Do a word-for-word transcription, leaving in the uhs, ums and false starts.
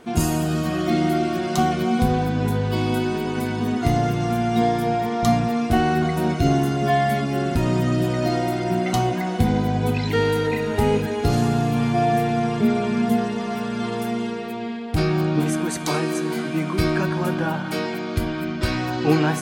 Унося